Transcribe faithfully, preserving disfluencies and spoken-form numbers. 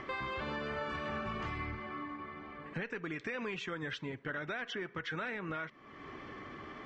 Гэта былі тэмы сённяшняй перадачы. Пачынаем наш